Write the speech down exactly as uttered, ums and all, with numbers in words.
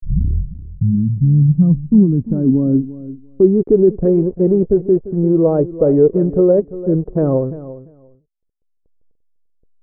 Again, how foolish I was. For you can attain any position you like by your intellect and talent.